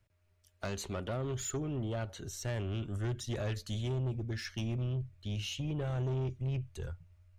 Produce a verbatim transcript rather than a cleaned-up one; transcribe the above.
Als Madame Sun Yat-sen wird sie als diejenige beschrieben, die China liebte.